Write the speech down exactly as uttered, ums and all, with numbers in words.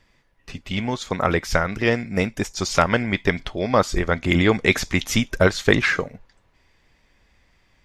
Didymus von Alexandrien nennt es zusammen mit dem Thomasevangelium explizit als Fälschung.